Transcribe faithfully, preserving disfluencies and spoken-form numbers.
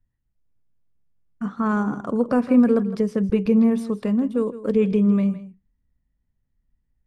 हाँ वो काफी मतलब जैसे बिगिनर्स होते हैं ना जो रीडिंग में।